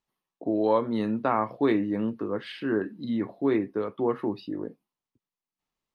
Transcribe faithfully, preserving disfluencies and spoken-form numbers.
国民大会赢得市议会的多数席位。